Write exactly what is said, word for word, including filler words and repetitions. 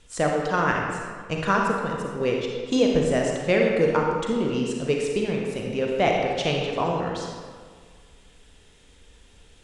several times, in consequence of which he had possessed very good opportunities of experiencing the effect of change of owners.